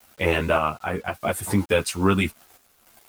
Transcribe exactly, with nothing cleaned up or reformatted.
And uh, I, I think that's really